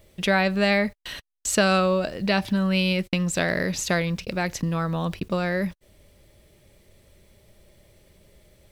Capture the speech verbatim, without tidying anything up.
drive there. So definitely things are starting to get back to normal. People are